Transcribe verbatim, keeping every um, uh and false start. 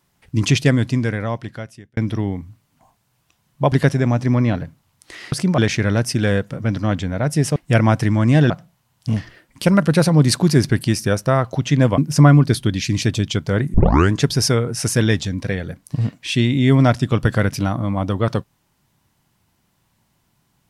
Din ce știam eu, Tinder era o aplicație pentru o aplicație de matrimoniale. Schimbale și relațiile pentru noua generație, sau, iar matrimoniale... Mm. Chiar mi-ar plăcea să am o discuție despre chestia asta cu cineva. Sunt mai multe studii și niște cercetări. Încep să, să, să se lege între ele. Mm. Și e un articol pe care ți l-am adăugat